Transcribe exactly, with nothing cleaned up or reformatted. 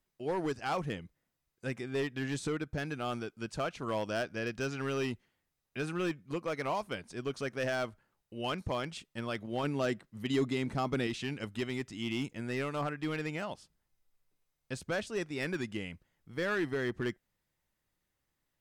or without him. Like they they're just so dependent on the, the touch for all that that it doesn't really it doesn't really look like an offense. It looks like they have one punch and like one like video game combination of giving it to Edey, and they don't know how to do anything else. Especially at the end of the game. Very, very predictable.